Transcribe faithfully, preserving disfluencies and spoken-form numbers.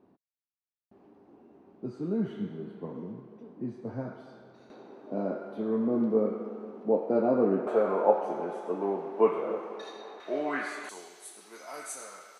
The solution to this problem is perhaps uh, to remember what that other eternal optimist, the Lord Buddha, always taught, that without a